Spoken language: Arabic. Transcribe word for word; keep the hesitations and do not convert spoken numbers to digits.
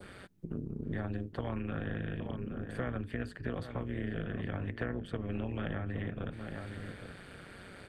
يعني طبعا آه، فعلا في ناس كتير أصحابي آه، يعني تعبوا بسبب إن هم يعني